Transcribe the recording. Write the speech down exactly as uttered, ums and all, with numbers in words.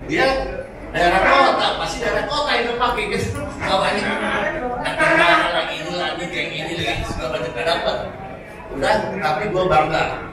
Dia daerah kota, pasti daerah kota yang terpakai kan. Bawahnya lagi ini lagi kayak gini lagi segala macam dapat. Udah, tapi gue bangga.